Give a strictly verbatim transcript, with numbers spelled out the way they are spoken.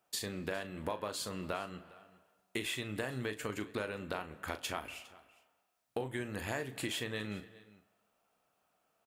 annesinden, babasından, eşinden ve çocuklarından kaçar. O gün her kişinin